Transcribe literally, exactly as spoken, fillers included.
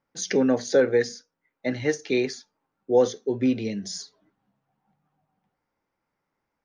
The cornerstone of service, in his case, was obedience.